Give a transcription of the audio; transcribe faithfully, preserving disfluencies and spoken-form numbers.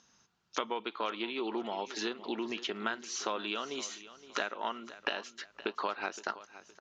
و با بکارگیری علوم حافظه، علومی که من سالیانی است در آن دست به کار هستم.